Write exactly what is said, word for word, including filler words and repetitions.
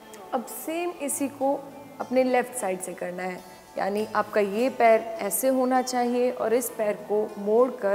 अब सेम इसी को अपने लेफ़्ट साइड से करना है, यानी आपका ये पैर ऐसे होना चाहिए और इस पैर को मोड़कर